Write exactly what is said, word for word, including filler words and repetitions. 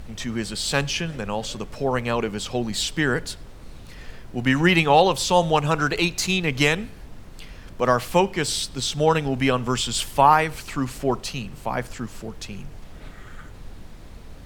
to his ascension, then also the pouring out of his Holy Spirit. We'll be reading all of Psalm one hundred eighteen again, but our focus this morning will be on verses five through fourteen. five through fourteen.